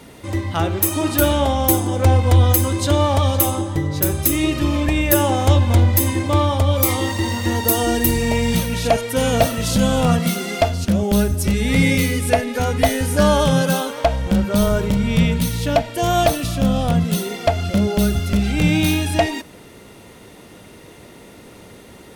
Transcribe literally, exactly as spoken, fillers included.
هر کجا روان و چارا شتی دوریا من بیمارا نداریم شت نشانی شوتی زنده بیزارا نداریم شت نشانی